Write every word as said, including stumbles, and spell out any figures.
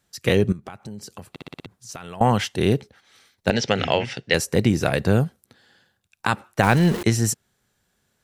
gelben Buttons auf dem Salon steht, dann ist man mhm. auf der Steady-Seite. Ab dann ist es